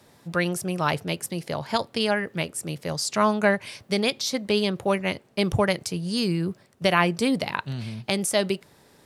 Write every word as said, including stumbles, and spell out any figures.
brings me life, makes me feel healthier, makes me feel stronger, then it should be important important to you that I do that. Mm-hmm. And so be,